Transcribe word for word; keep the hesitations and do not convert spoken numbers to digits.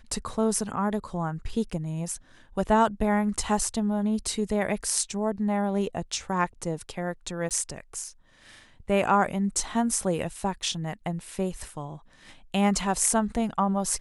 to close an article on Pekingese without bearing testimony to their extraordinarily attractive characteristics. They are intensely affectionate and faithful, and have something almost